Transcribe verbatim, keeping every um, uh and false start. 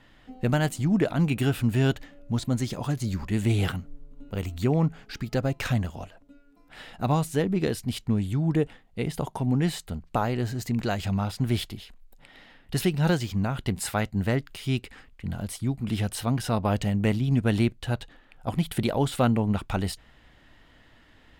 Wenn man als Jude angegriffen wird, muss man sich auch als Jude wehren. Religion spielt dabei keine Rolle. Aber Horst Selbiger ist nicht nur Jude, er ist auch Kommunist und beides ist ihm gleichermaßen wichtig. Deswegen hat er sich nach dem Zweiten Weltkrieg, den er als jugendlicher Zwangsarbeiter in Berlin überlebt hat, auch nicht für die Auswanderung nach Palästina